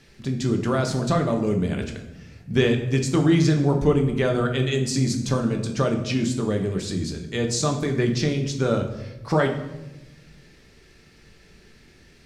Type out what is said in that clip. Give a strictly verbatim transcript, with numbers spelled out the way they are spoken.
to, to address, and we're talking about load management. That it's the reason we're putting together an in-season tournament to try to juice the regular season. It's something they changed the criteria.